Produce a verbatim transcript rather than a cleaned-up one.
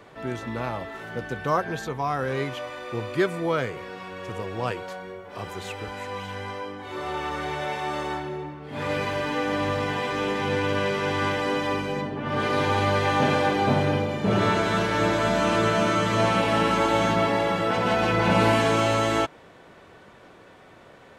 is now, that the darkness of our age will give way to the light of the Scriptures.